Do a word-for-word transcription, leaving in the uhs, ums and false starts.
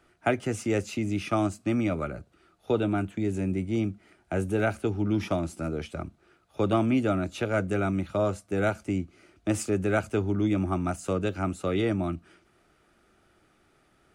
هر کسی از چیزی شانس نمی آورد. خود من توی زندگیم از درخت هلو شانس نداشتم. خدا می داند چقدر دلم می خواست درختی مثل درخت هلوی محمد صادق همسایه من